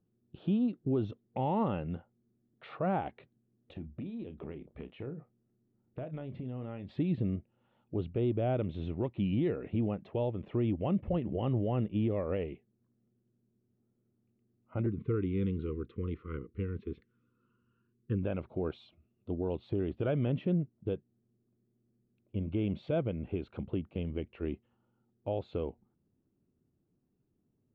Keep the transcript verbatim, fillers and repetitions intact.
he was on track to be a great pitcher. That nineteen oh nine season was Babe Adams' rookie year. He went twelve and three, one point one one E R A. one hundred thirty innings over twenty-five appearances. And then, of course, the World Series. Did I mention that in Game seven, his complete game victory, also